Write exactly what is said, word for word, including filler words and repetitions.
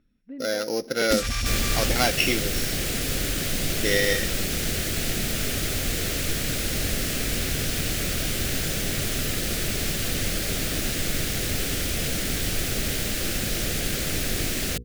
é, outras alternativas. Que é...